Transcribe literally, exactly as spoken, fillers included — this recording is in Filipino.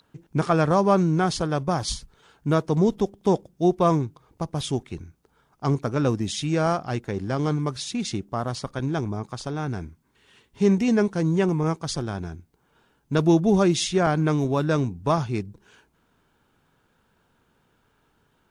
nakalarawan na sa labas na tumutuktok upang papasukin. Ang taga-Laodicea ay kailangan magsisi para sa kanilang mga kasalanan. Hindi ng kanyang mga kasalanan. Nabubuhay siya ng walang bahid